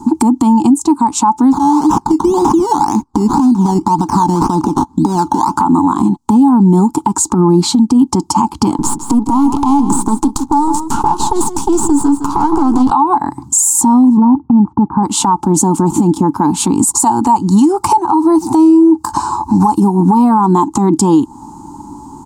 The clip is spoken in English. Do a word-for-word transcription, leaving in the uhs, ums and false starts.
Good thing Instacart shoppers uh, it's the idea. They find ripe avocados like it's their guac on the line. They are milk expiration date detectives. They bag eggs like the twelve precious pieces of cargo they are. So let Instacart shoppers overthink your groceries so that you can overthink what you'll wear on that third date.